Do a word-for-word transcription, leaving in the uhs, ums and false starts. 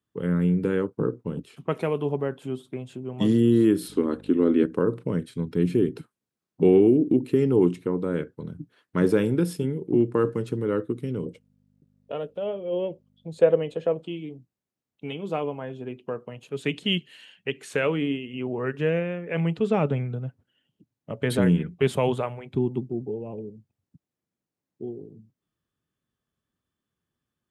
É, ainda é o PowerPoint. Tipo aquela do Roberto Justus que a gente viu uma vez. Isso, aquilo ali é PowerPoint, não tem jeito. Ou o Keynote, que é o da Apple, né? Mas ainda assim, o PowerPoint é melhor que o Keynote. Cara, então eu sinceramente achava que, que nem usava mais direito o PowerPoint. Eu sei que Excel e, e Word é, é muito usado ainda, né? Apesar Sim. de o pessoal usar muito do Google lá, o... o